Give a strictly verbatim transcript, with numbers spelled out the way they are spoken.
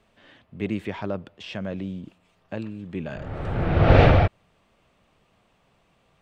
بريف حلب الشمالي البلاد.